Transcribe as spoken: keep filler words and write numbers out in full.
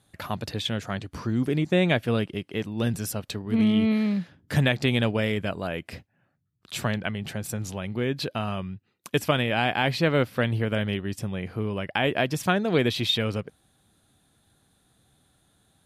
competition or trying to prove anything. I feel like it, it lends itself to really mm. connecting in a way that like trend I mean transcends language. Um it's funny, I actually have a friend here that I made recently who like I, I just find the way that she shows up